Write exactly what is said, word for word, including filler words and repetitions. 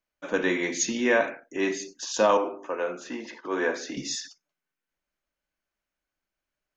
La freguesía es São Francisco de Assis.